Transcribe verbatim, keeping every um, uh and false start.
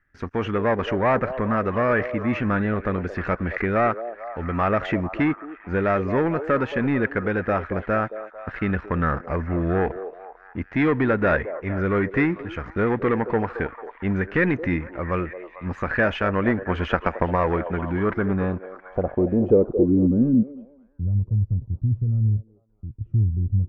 בסופו של דבר, בשורה התחתונה, הדבר היחידי שמעניין אותנו בשיחת מחירה או במהלך שיווקי, זה לעזור לצד השני לקבל את ההחלטה הכי נכונה עבורו. איתי או בלעדיי. אם זה לא איתי, לשחרר אותו למקום אחר. אם זה כן איתי, אבל מסכי עשן עולים, כמו ששחף אמר, או התנגדויות למיניהן, שאנחנו יודעים שרק פוגעים בהן, זה המקום הסמכותי שלנו, שוב, בהתמקד